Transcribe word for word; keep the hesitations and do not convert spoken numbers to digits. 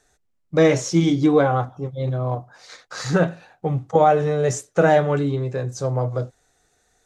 Beh, sì, Juve è un attimino un po' all'estremo limite, insomma. Beh.